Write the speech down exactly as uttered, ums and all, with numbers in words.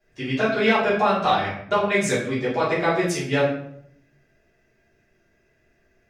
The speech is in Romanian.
Activitatea o ia pe pantaie. Dau un exemplu. Uite, poate că aveți în viață